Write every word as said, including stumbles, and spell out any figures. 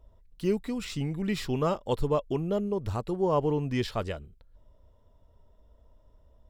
কেউ কেউ শিংগুলি সোনা অথবা অন্যান্য ধাতব আবরণ দিয়ে সাজান।